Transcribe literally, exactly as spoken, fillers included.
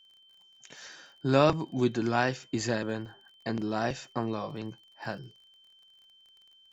Love with life is heaven, and life unloving hell.